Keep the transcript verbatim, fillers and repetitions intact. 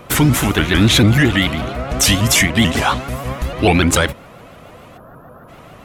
丰富的人生阅历里汲取力量，我们在